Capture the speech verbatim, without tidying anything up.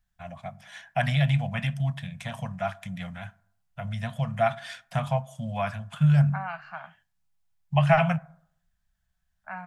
อ่าหรอกครับอันนี้อันนี้ผมไม่ได้พูดถึงแค่คนรักอย่างเดียวนะแต่มีทั้งคนรักทั้งครอบครัวทั้งเพื่อนอ่าค่ะบางครั้งมันอ่า